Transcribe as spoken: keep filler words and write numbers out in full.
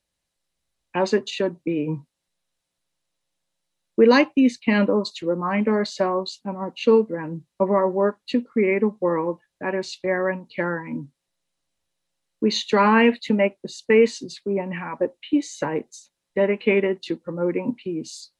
as it should be. We light these candles to remind ourselves and our children of our work to create a world that is fair and caring. We strive to make the spaces we inhabit peace sites dedicated to promoting peace.